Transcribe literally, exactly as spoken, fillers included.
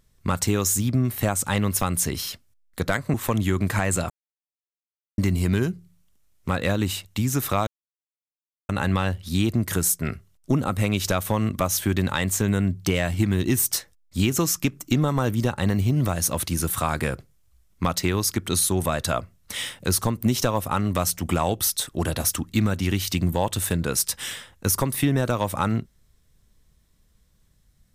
Matthäus sieben, Vers einundzwanzig. Gedanken von Jürgen Kaiser. In den Himmel? Mal ehrlich, diese Frage an einmal jeden Christen. Unabhängig davon, was für den Einzelnen der Himmel ist. Jesus gibt immer mal wieder einen Hinweis auf diese Frage. Matthäus gibt es so weiter. Es kommt nicht darauf an, was du glaubst oder dass du immer die richtigen Worte findest. Es kommt vielmehr darauf an,